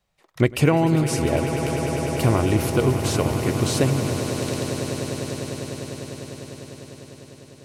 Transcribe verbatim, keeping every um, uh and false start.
Med kranens hjälp kan han lyfta upp saker på sängen.